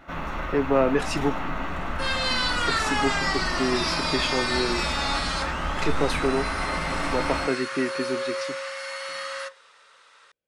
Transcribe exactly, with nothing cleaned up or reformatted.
Et bah merci beaucoup. Merci beaucoup pour tes- cet échange euh, très passionnant. Tu m'as partagé tes tes objectifs.